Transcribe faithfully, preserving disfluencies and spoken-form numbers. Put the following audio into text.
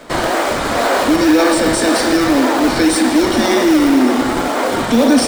um milhão e setecentos mil no, no Facebook e todas